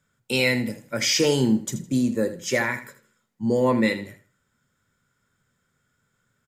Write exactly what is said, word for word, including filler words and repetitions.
and ashamed to be the Jack Mormon